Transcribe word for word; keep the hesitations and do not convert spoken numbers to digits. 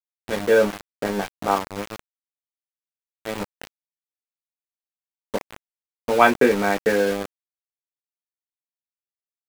เหมือนเดิมจะหนักเบาไม่เหมือนบางวันตื่นมาเจอ